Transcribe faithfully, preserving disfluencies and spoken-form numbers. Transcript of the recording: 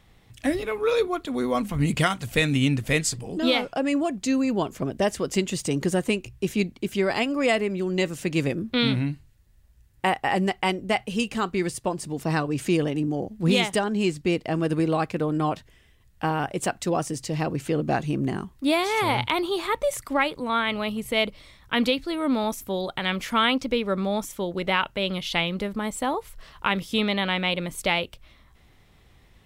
And, you know, really, what do we want from him? You can't defend the indefensible. No, yeah. I mean, what do we want from it? That's what's interesting, because I think if, you, if you're angry at him, you'll never forgive him. Mm. Mm-hmm. Uh, and and that he can't be responsible for how we feel anymore. He's yeah. done his bit, and whether we like it or not, uh, it's up to us as to how we feel about him now. Yeah, sure. And he had this great line where he said, "I'm deeply remorseful and I'm trying to be remorseful without being ashamed of myself. I'm human and I made a mistake."